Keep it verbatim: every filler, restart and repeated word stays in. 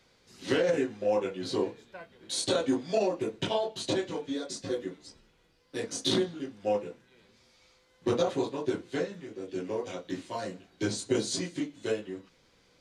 Very modern, you saw. Stadium, modern, top state-of-the-art stadiums. Extremely modern. But that was not the venue that the Lord had defined, the specific venue